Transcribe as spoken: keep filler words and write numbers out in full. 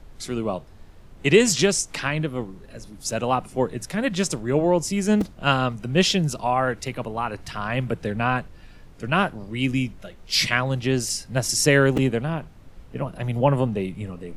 Works really well. It is just kind of a, as we've said a lot before, it's kind of just a real world season. Um, the missions are take up a lot of time, but they're not they're not really like challenges necessarily. They're not. They don't. I mean, one of them they you know they